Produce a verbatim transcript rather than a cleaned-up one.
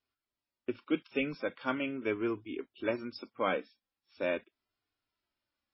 If good things are coming, there will be a pleasant surprise, said